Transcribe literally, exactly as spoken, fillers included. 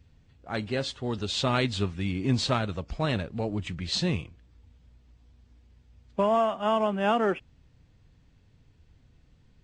I guess, toward the sides of the inside of the planet, what would you be seeing? Well, out on the outer